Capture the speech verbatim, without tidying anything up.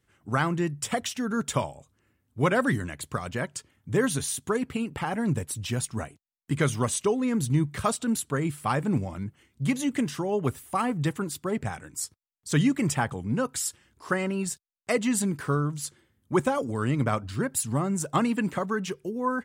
Rounded, textured, or tall, whatever your next project, there's a spray paint pattern that's just right. Because Rust-Oleum's new Custom Spray five in one gives you control with five different spray patterns. So you can tackle nooks, crannies, edges, and curves without worrying about drips, runs, uneven coverage, or